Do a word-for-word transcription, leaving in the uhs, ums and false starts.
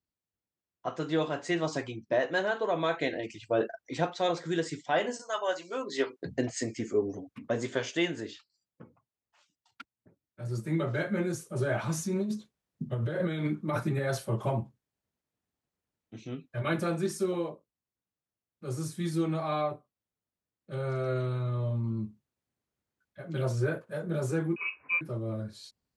Hat er dir auch erzählt, was er gegen Batman hat, oder mag er ihn eigentlich? Weil ich habe zwar das Gefühl, dass sie Feinde sind, aber sie mögen sich auch instinktiv irgendwo, weil sie verstehen sich. Also das Ding bei Batman ist, also er hasst ihn nicht, weil Batman macht ihn ja erst vollkommen. Mhm. Er meinte an sich so, das ist wie so eine Art, ähm, er hat mir das sehr, er hat mir das sehr gut gesagt, aber ich